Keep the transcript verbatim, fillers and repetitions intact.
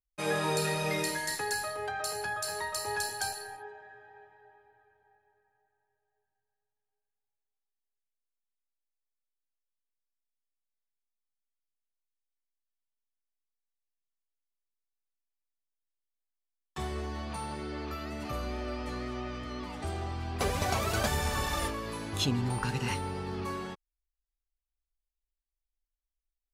君のおかげで